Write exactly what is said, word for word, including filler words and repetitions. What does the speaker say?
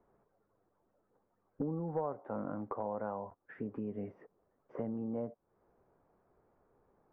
Unu vorton ankoraŭ, ŝi diris, se mi ne